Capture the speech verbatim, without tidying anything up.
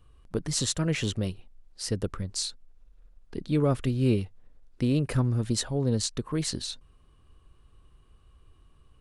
"But this astonishes me," said the prince, "that year after year the income of His Holiness decreases."